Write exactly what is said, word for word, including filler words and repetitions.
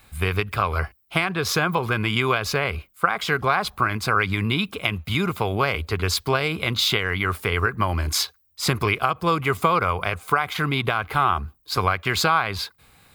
Vivid color. Hand-assembled in the U S A, Fracture glass prints are a unique and beautiful way to display and share your favorite moments. Simply upload your photo at fracture me dot com, select your size,